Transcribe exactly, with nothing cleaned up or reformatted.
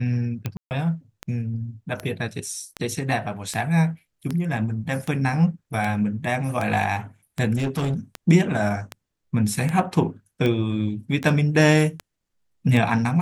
Ừ, đúng rồi á. Ừ, đặc biệt là chạy, chạy xe đạp vào buổi sáng á, giống như là mình đang phơi nắng và mình đang gọi là, hình như tôi biết là mình sẽ hấp thụ từ vitamin D nhờ ánh nắng